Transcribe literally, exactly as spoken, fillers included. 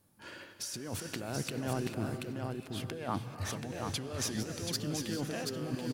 C'est en fait la caméra à l'épaule. Super, ça manque, tu vois, c'est exactement ce qui manquait en fait.